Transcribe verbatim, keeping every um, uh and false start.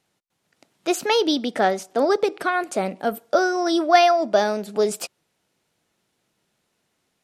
This may be because the lipid content of early whale bones was